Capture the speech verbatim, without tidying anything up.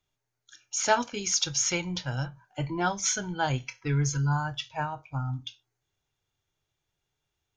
Southeast of Center, at Nelson Lake, there is a large power plant.